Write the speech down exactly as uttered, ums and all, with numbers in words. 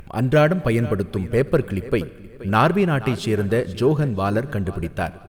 அன்றாடம் பயன்படுத்தும் பேப்பர் கிளிப்பை நார்வே நாட்டைச் சேர்ந்த ஜோஹன் வாலர் கண்டுபிடித்தார்.